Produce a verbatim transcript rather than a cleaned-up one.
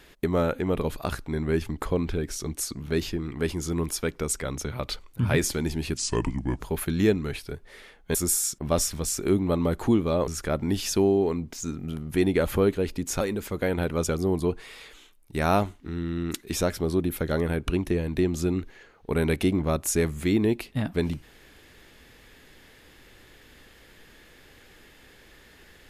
immer, immer darauf achten, in welchem Kontext und zu welchen, welchen Sinn und Zweck das Ganze hat. Mhm. Heißt, wenn ich mich jetzt darüber profilieren möchte, es ist was, was irgendwann mal cool war, es ist gerade nicht so und weniger erfolgreich, die Zeit in der Vergangenheit war es ja so und so. Ja, ich sag's mal so, die Vergangenheit bringt dir ja in dem Sinn oder in der Gegenwart sehr wenig, ja. wenn die